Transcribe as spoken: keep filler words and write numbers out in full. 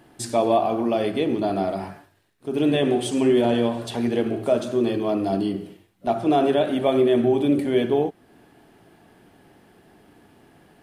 리스가와 아굴라에게 문안하라. 그들은 내 목숨을 위하여 자기들의 목까지도 내놓았나니 나뿐 아니라 이방인의 모든 교회도